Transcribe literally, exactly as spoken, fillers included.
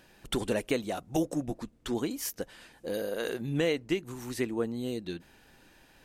autour de laquelle il y a beaucoup, beaucoup de touristes. Euh, mais dès que vous vous éloignez de